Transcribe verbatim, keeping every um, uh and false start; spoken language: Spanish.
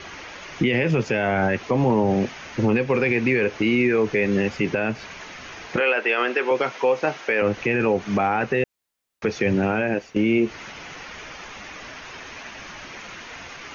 Y es eso, o sea, es como, es un deporte que es divertido, que necesitas relativamente pocas cosas, pero es que los bates profesionales así